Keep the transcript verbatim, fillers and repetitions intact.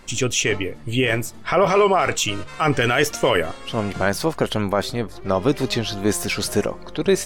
od siebie. Więc halo, halo Marcin, antena jest twoja. Szanowni Państwo, wkraczamy właśnie w nowy dwa tysiące dwudziesty szósty rok, który jest